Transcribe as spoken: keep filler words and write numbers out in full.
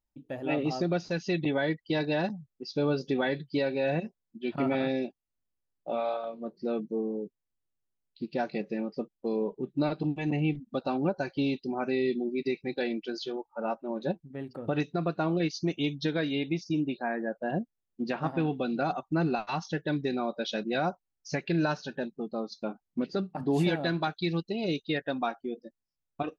पहला नहीं, भाग। इसमें बस ऐसे डिवाइड किया गया है। इसमें बस डिवाइड किया गया है, जो कि हाँ हाँ। मैं आ, मतलब अ, कि क्या कहते हैं, मतलब अ, उतना तुम्हें नहीं बताऊंगा ताकि तुम्हारे मूवी देखने का इंटरेस्ट जो है वो खराब ना हो जाए। बिल्कुल। पर इतना बताऊंगा, इसमें एक जगह ये भी सीन दिखाया जाता है जहां हाँ पे वो हाँ। बंदा अपना लास्ट अटेम्प्ट देना होता है शायद, या सेकंड लास्ट अटेम्प्ट होता है उसका। मतलब दो ही अच्छा। अटेम्प्ट बाकी होते हैं या एक ही अटेम्प्ट बाकी होते हैं।